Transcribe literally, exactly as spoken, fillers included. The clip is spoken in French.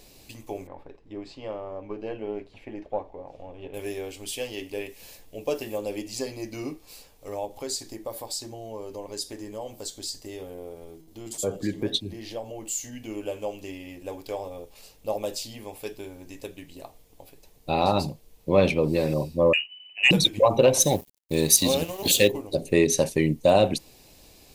ping-pong en fait. Il y a aussi un modèle euh, qui fait les trois quoi. On- il y avait, euh, je me souviens, il y a- il avait- mon pote il en avait designé deux. Alors après c'était pas forcément euh, dans le respect des normes parce que c'était euh, deux Ouais, plus centimètres petit. légèrement au-dessus de la norme des, de la hauteur euh, normative en fait de- des tables de billard en fait. C'est Ah, ça. ouais, je vois bien alors. Ouais, ouais. Table de C'est pas ping-pong. intéressant. Euh, si je Ouais non non c'est l'achète, cool. ça fait, ça fait une table,